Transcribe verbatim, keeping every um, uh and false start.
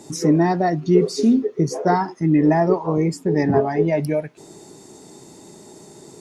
Ensenada Gypsy está en el lado oeste de la bahía York.